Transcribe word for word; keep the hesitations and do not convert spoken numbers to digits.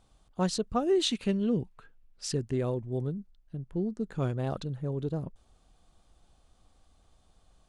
"I suppose you can look," said the old woman, and pulled the comb out and held it up.